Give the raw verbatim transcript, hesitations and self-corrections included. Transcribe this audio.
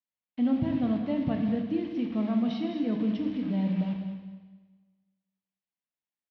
e non perdono tempo a divertirsi con ramoscelli o con ciuffi d'erba.